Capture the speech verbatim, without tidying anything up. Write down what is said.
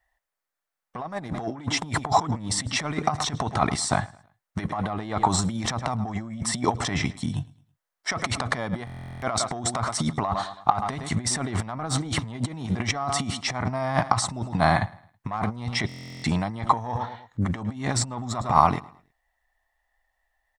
Plameny pouličních pochodní syčely a třepotali se. Vypadali jako zvířata bojující o přežití. Však jich také běhla spousta chcípla a teď visely v namrzlých měděných držácích černé a smutné, marně čekající na někoho, kdo by je znovu zapálil.